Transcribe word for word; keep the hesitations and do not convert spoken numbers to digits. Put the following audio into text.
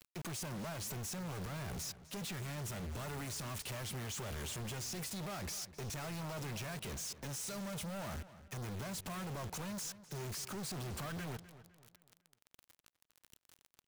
fifty percent less than similar brands. Get your hands on buttery soft cashmere sweaters from just sixty bucks, Italian leather jackets, and so much more. And the best part about Quince, they exclusively partner with